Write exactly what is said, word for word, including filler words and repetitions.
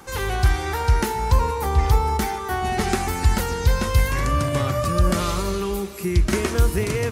මට ආලෝකේ ගෙන දේ